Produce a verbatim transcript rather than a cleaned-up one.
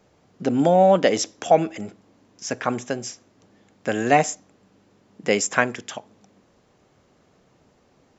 the more there is pomp and circumstance, the less there is time to talk.